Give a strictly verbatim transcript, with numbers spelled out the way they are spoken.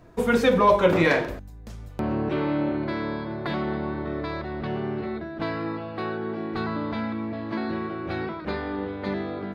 फिर से ब्लॉक कर दिया है।